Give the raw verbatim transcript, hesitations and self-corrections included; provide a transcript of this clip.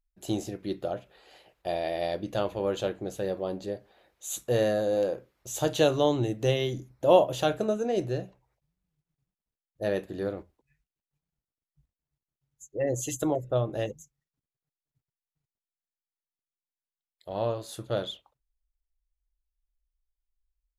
Teen Spirit var. Ee, bir tane favori şarkı mesela yabancı. S- ee, Such a Lonely Day. O şarkının adı neydi? Evet, biliyorum. Evet, System of Down. Evet. Aa, süper.